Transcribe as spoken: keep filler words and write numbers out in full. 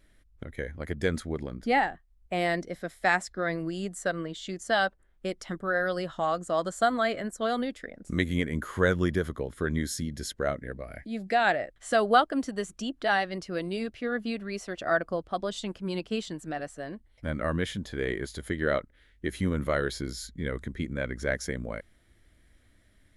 Okay, like a dense woodland. Yeah. And if a fast-growing weed suddenly shoots up, it temporarily hogs all the sunlight and soil nutrients, making it incredibly difficult for a new seed to sprout nearby. You've got it. So welcome to this deep dive into a new peer-reviewed research article published in Communications Medicine. And our mission today is to figure out if human viruses, you know, compete in that exact same way.